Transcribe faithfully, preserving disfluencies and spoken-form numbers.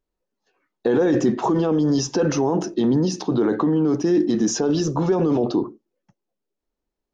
Elle a été première ministre adjointe et ministre de la Communauté et des Services gouvernementaux.